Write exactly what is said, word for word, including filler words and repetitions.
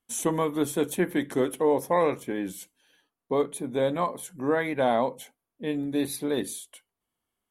some of the certificate authorities, but they're not grayed out in this list.